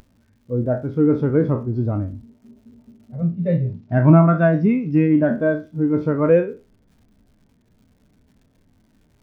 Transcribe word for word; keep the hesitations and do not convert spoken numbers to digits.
ওই ডাক্তার সৈকত সরকারই সব কিছু জানেন। এখন কি চাইছেন? এখন আমরা চাইছি যে এই ডাক্তার সৈকত সরকারের